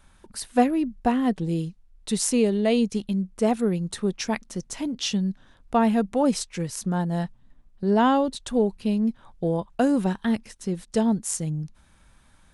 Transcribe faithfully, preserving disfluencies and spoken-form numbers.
Looks very badly to see a lady endeavouring to attract attention by her boisterous manner, loud talking or overactive dancing.